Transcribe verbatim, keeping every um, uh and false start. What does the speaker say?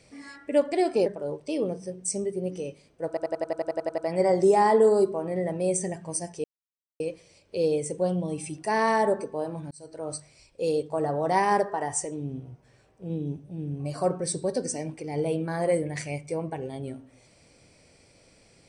Pero creo que es productivo, uno siempre tiene que aprender al diálogo y poner en la mesa las cosas que eh, se pueden modificar o que podemos nosotros eh, colaborar para hacer un, un, un mejor presupuesto, que sabemos que es la ley madre de una gestión para el año